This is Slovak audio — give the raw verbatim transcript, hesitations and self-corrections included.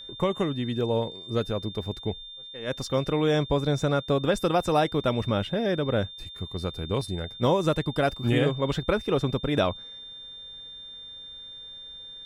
Koľko ľudí videlo zatiaľ túto fotku? Počkaj, ja to skontrolujem, pozriem sa na to. dvestodvadsať lajkov tam už máš, hej, dobre. Ty koko, za to je dosť inak. No, za takú krátku chvíľu, lebo však pred chvíľou som to pridal.